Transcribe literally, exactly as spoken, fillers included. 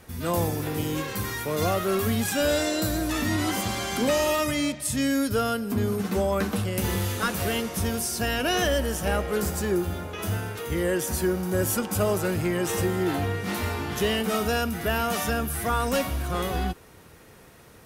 No need for other reasons. Glory to the newborn King. I drink to Santa and his helpers too. Here's to mistletoes and here's to you. Jingle them bells and frolic come.